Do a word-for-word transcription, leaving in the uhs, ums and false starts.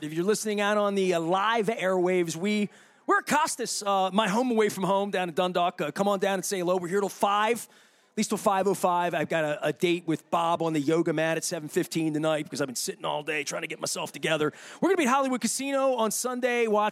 If you're listening out on the uh, live airwaves, we, we're at Costas, uh, my home away from home down in Dundalk. Uh, come on down and say hello. We're here till five, at least till five oh five. I've got a, a date with Bob on the yoga mat at seven fifteen tonight because I've been sitting all day trying to get myself together. We're going to be at Hollywood Casino on Sunday. Watch